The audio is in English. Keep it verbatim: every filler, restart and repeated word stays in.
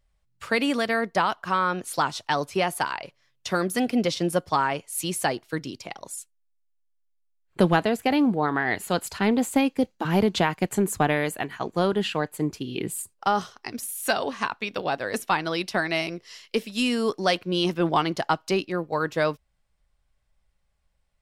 prettylitter.com slash LTSI. Terms and conditions apply. See site for details. The weather's getting warmer, so it's time to say goodbye to jackets and sweaters and hello to shorts and tees. Oh, I'm so happy the weather is finally turning. If you, like me, have been wanting to update your wardrobe,